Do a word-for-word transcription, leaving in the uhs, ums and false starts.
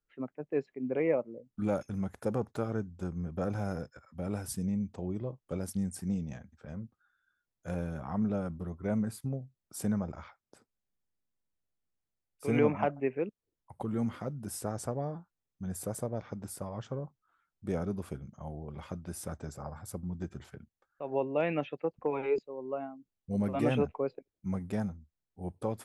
في مكتبة الإسكندرية ولا إيه؟ لا، المكتبة بتعرض بقالها بقالها سنين طويلة، بقالها سنين سنين يعني، فاهم؟ آه عاملة بروجرام اسمه سينما الأحد. كل سينما يوم الأحد حد فيلم. كل يوم حد الساعة سبعة، من الساعة سبعة لحد الساعة عشرة بيعرضوا فيلم، أو لحد الساعة تسعة على حسب مدة الفيلم. طب والله نشاطات كويسة والله يا عم. والله نشاطات ومجانا. كويسة. مجانا. وبتقعد